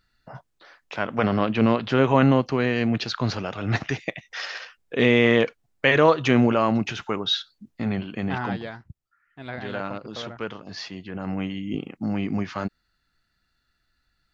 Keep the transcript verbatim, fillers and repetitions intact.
Claro, bueno, no, yo no, yo de joven no tuve muchas consolas realmente. Eh, pero yo emulaba muchos juegos en el, en el Ah, compu. ya. En la, Yo en la era computadora. súper, sí, yo era muy, muy, muy fan.